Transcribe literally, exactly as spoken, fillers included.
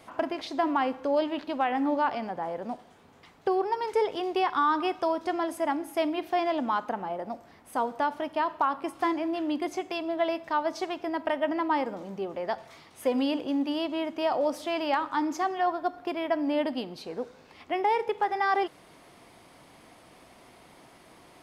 അപ്രതീക്ഷിതമായി തോൽവിക്ക് വഴങ്ങുക എന്നതായിരുന്നു. ടൂർണമെന്റിൽ ഇന്ത്യ ആകെ തോറ്റ മത്സരം സെമിഫൈനൽ മാത്രമായിരുന്നു. സൗത്ത് ആഫ്രിക്ക, പാകിസ്ഥാൻ എന്നീ മികച്ച ടീമുകളെ കവച്ചു വെക്കുന്ന പ്രകടനമായിരുന്നു ഇന്ത്യയുടേത്. സെമിയിൽ ഇന്ത്യയെ വീഴ്ത്തിയ ഓസ്ട്രേലിയ അഞ്ചാം ലോകകപ്പ് കിരീടം നേടുകയും ചെയ്തു. രണ്ടായിരത്തി പതിനാറിൽ